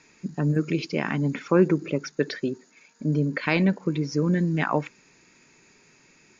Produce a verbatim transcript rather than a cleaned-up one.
ermöglichte er einen Vollduplex-Betrieb, in dem keine Kollisionen mehr auftreten.